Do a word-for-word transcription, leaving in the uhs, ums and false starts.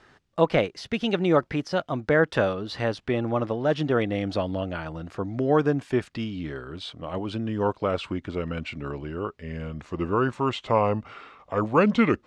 Okay, speaking of New York pizza, Umberto's has been one of the legendary names on Long Island for more than fifty years. I was in New York last week, as I mentioned earlier, and for the very first time, I rented a